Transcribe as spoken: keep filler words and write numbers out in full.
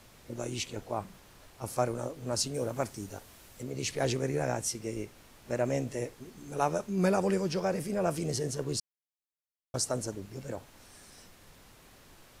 da Ischia qua a fare una, una signora partita, e mi dispiace per i ragazzi che veramente me la, me la volevo giocare fino alla fine senza questo abbastanza dubbio, però